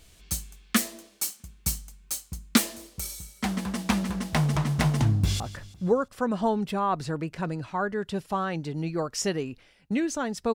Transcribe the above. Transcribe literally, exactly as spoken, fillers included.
Work from home jobs are becoming harder to find in New York City. Newsline spoke